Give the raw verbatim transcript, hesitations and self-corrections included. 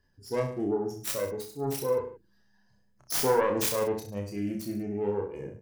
Exactly. What was the title? Store Start. Store Right was titled to make a YouTube video, and